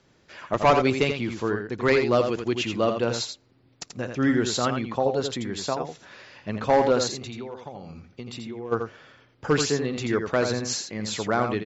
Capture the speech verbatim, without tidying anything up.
Our Father, we thank you for the great love with which you loved us, that through your Son you called us to yourself and called us into your home, into your person, into your presence, and surrounded